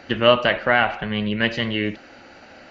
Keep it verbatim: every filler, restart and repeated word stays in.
develop that craft? I mean, you mentioned you